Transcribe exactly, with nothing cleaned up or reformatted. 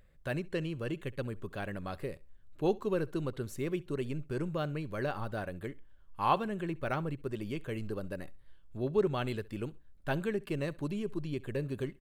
தனித்தனி வரி கட்டமைப்பு காரணமாக, போக்குவரத்து மற்றும் சேவைத் துறையின் பெரும்பான்மை வள ஆதாரங்கள் ஆவணங்களை பராமரிப்பதிலேயே கழிந்து வந்தன, ஒவ்வொரு மாநிலத்திலும் தங்களுக்கென புதிய புதிய கிடங்குகள்